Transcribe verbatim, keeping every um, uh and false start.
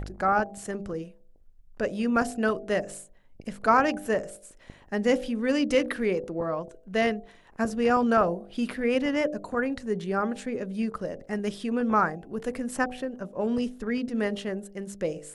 God simply. But you must note this. If God exists, and if he really did create the world, then, as we all know, he created it according to the geometry of Euclid and the human mind, with a conception of only three dimensions in space.